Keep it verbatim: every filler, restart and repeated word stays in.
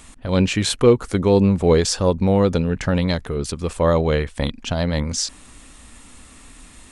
and when she spoke, the golden voice held more than returning echoes of the faraway, faint chimings.